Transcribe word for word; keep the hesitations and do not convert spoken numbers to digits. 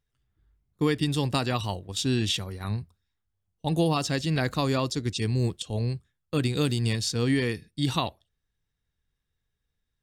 各位听众大家好，我是小杨。黄国华财经来靠腰这个节目从二零二零年十二月一号